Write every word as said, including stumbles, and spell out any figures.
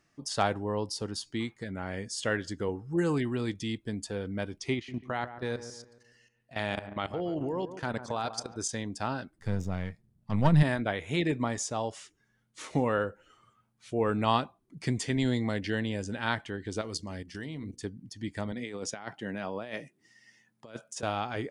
outside world, so to speak. And I started to go really, really deep into meditation practice. And my whole world kind of collapsed at the same time, because I, on one hand, I hated myself for, for not continuing my journey as an actor, because that was my dream, to, to become an A-list actor in L A. But uh, I,